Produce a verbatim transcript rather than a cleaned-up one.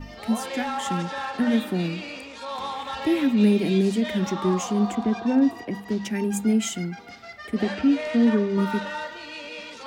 construction, and reform. They have made a major contribution to the growth of the Chinese nation, to the peaceful